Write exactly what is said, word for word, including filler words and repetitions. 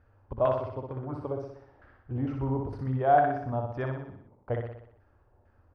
пытался что-то высрать, лишь бы вы посмеялись над тем, как